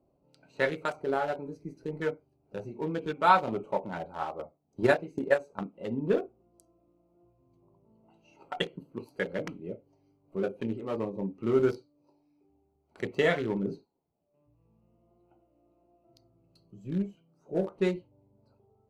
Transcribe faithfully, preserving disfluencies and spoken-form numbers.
Sherry-Fass gelagerten Whiskys trinke, dass ich unmittelbar so eine Trockenheit habe. Hier hatte ich sie erst am Ende. Schweigenfluss der Rennbier. Obwohl das finde ich immer so, so ein blödes Kriterium ist. Süß, fruchtig,